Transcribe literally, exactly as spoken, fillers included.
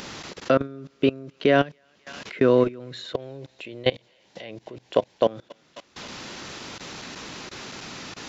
Ng Bee Kia, Koh Guan Song, Jeanette, and Goh Chok Tong.